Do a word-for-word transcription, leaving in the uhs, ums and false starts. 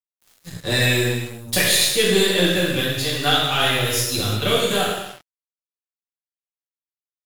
Cześć, kiedy ten będzie na iOS i Androida?